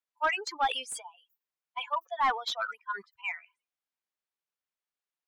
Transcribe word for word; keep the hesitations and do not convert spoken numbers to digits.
According to what you say, I hope that I will shortly come to Paris.